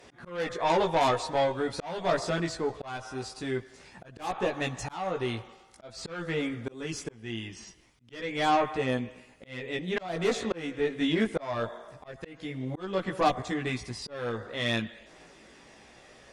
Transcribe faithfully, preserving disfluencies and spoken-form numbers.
Encourage all of our small groups, all of our Sunday school classes to adopt that mentality of serving the least of these, getting out and, and, and you know, initially the, the youth are, are thinking we're looking for opportunities to serve, and